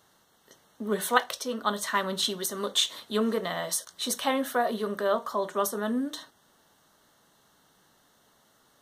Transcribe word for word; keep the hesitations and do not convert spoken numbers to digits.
reflecting on a time when she was a much younger nurse. She's caring for a young girl called Rosamond.